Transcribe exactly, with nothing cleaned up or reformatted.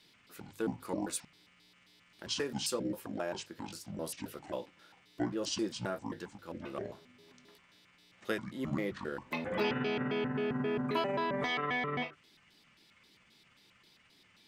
For the third course, I saved the solo for last because it's the most difficult, but you'll see it's not very difficult at all. Play the E major.